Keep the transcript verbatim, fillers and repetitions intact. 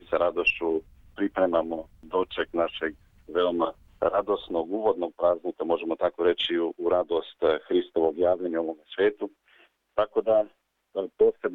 s radošću pripremamo doček našeg veoma radosnog uvodnog praznika, možemo tako reći, u radost Hristovog javljanja u ovom svijetu. Tako da posebno